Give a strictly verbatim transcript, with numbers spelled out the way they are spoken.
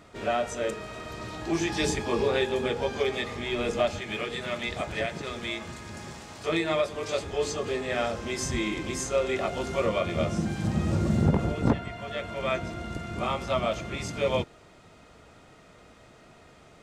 práce. Užite si po dlhej dobe pokojné chvíle s vašimi rodinami a priateľmi, ktorí na vás počas pôsobenia v misii mysleli a podporovali vás. Dovoľte mi poďakovať vám za váš príspevok.